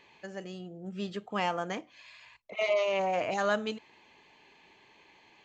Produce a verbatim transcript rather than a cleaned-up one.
ali em vídeo com ela, né? É, ela me